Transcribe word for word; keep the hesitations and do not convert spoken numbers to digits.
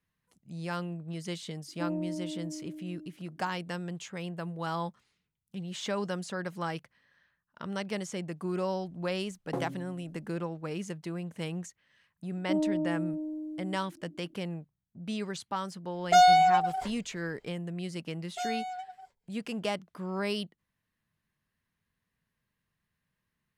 young musicians, young musicians, if you if you guide them and train them well and you show them sort of like, I'm not going to say the good old ways, but definitely the good old ways of doing things. You mentor them enough that they can be responsible and, and have a future in the music industry. You can get great